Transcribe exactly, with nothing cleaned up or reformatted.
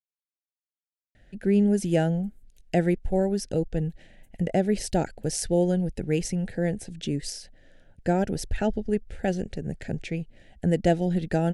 Green was young, every pore was open, and every stalk was swollen with the racing currents of juice. God was palpably present in the country, and the devil had gone